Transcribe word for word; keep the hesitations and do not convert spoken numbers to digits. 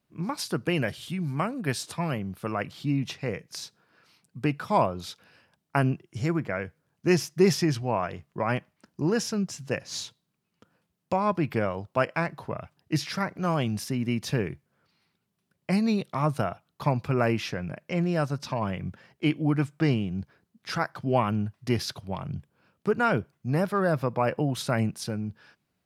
must have been a humongous time for like huge hits because, and here we go. This, this is why, right? Listen to this. Barbie Girl by Aqua is track nine, C D two. Any other compilation at any other time, it would have been track one, disc one. But no, Never Ever by All Saints and